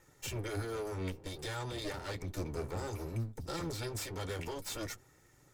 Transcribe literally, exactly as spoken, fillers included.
Menschen gehören, die gerne ihr Eigentum bewahren, dann sind sie bei der Wurzel